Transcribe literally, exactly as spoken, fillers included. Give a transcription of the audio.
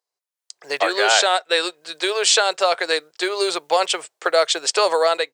They do Our lose guy. Sean. They do lose Sean Tucker. They do lose a bunch of production. They still have Aronde